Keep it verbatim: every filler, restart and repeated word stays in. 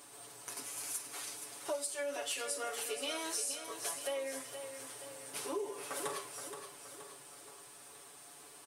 poster that shows what everything is. Put that there. Ooh.